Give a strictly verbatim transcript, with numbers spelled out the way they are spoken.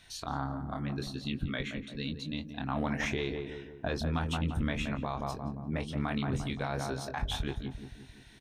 Um, I mean, this is information to the internet, and I want to share as much information about making money with you guys as absolutely